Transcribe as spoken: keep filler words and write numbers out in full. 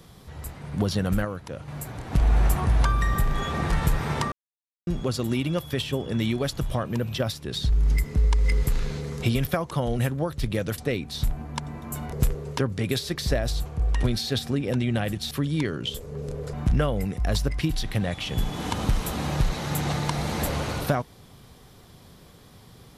was in America. Was a leading official in the U S Department of Justice. He and Falcone had worked together for states. Their biggest success between Sicily and the United States for years, known as the Pizza Connection. Fal